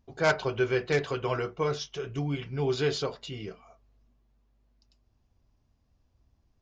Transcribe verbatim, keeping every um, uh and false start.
Nos quatre devaient être dans le poste d'où ils n'osaient sortir.